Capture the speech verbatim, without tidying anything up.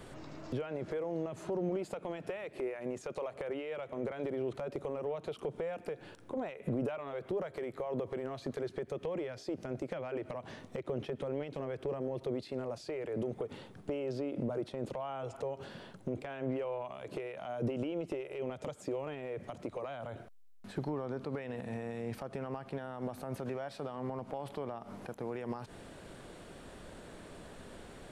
Gianni, per un formulista come te che ha iniziato la carriera con grandi risultati con le ruote scoperte, com'è guidare una vettura che, ricordo per i nostri telespettatori, ha sì tanti cavalli, però è concettualmente una vettura molto vicina alla serie, dunque pesi, baricentro alto, un cambio che ha dei limiti e una trazione particolare? Sicuro, ha detto bene, eh, infatti è una macchina abbastanza diversa da un monoposto, la categoria master.